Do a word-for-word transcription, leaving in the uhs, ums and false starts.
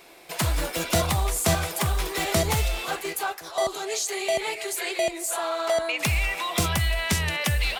İşte yine güzel insan. Nedir bu haller? Hadi